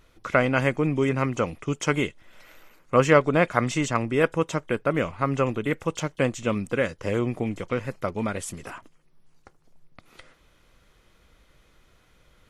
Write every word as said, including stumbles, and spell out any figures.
우크라이나 해군 무인 함정 두 척이 러시아군의 감시 장비에 포착됐다며 함정들이 포착된 지점들에 대응 공격을 했다고 말했습니다.